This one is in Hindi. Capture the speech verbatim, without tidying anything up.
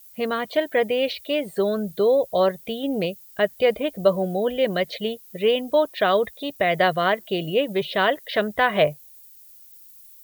हिमाचल प्रदेश के ज़ोन दो और तीन में अत्यधिक बहुमूल्य मछली रेनबो ट्राउट की पैदावार के लिए विशाल क्षमता है।